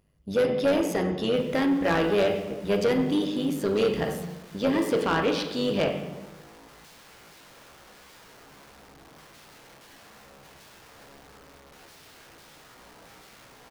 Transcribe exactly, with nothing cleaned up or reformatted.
यज्ञ संकीर्तन प्रायः यजन्ति ही सुमेधस, यह सिफारिश की है।